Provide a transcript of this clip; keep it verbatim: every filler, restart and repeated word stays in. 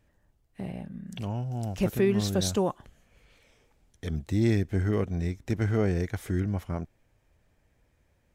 øhm, Nå, kan føles måde, for stor. Ja. Jamen det behøver den ikke. Det behøver jeg ikke at føle mig frem.